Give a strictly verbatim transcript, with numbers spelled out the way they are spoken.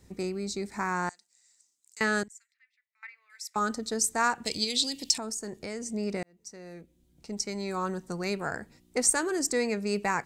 babies you've had. And sometimes your body will respond to just that, but usually Pitocin is needed to continue on with the labor. If someone is doing a V BAC